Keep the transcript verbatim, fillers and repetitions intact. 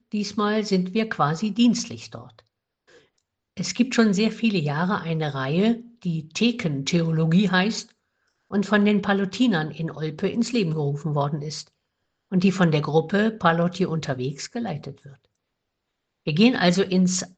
Diesmal sind wir quasi dienstlich dort. Es gibt schon sehr viele Jahre eine Reihe, die Thekentheologie heißt und von den Palutinern in Olpe ins Leben gerufen worden ist und die von der Gruppe Palotti unterwegs geleitet wird. Wir gehen also ins